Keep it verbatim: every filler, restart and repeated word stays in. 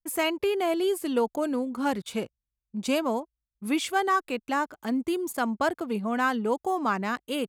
Sentinelese લોકોનું ઘર છે, જેઓ વિશ્વના કેટલાક અંતિમ સંપર્કવિહોણા લોકોમાંના એક